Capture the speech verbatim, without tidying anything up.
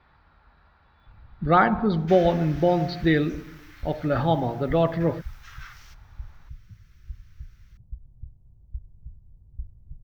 Bryant was born in Bondsdale, Oklahoma, the daughter of